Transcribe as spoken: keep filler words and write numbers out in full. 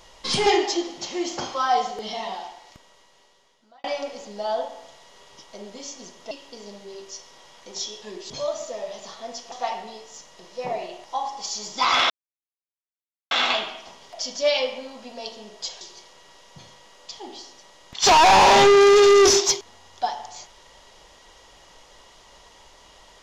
Tune to the tasty fires we have. My name is Mel, and this is Becky is a meat, and she also has a hunchback meats, very off the shazam. Today we will be making toast. Toast. Toast! But